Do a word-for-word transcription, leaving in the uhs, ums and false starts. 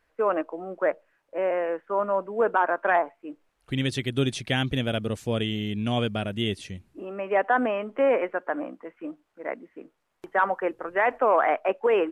comunque eh, sono due barra tre, sì. Quindi invece che dodici campi ne verrebbero fuori nove barra dieci? Immediatamente, esattamente, sì, direi di sì. Diciamo che il progetto è, è quello,